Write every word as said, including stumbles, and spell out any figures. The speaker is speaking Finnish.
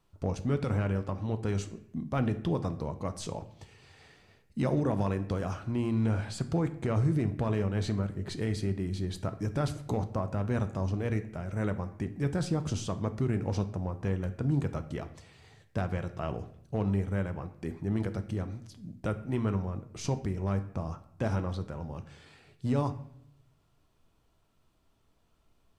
pois Motörheadilta, mutta jos bändin tuotantoa katsoo ja uravalintoja, niin se poikkeaa hyvin paljon esimerkiksi A C D C:stä, ja tässä kohtaa tämä vertaus on erittäin relevantti, ja tässä jaksossa mä pyrin osoittamaan teille, että minkä takia tämä vertailu on niin relevantti, ja minkä takia tämä nimenomaan sopii laittaa tähän asetelmaan. Ja